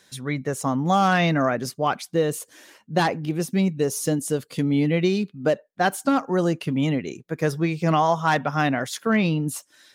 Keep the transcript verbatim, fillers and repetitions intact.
read this online or I just watch this, that gives me this sense of community. But that's not really community because we can all hide behind our screens